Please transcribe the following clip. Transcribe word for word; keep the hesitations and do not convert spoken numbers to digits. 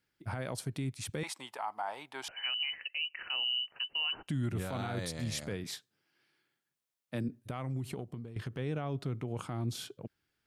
Hij adverteert die space niet aan mij, dus sturen ja, vanuit ja, ja, die space. Ja. En daarom moet je op een B G P-router doorgaans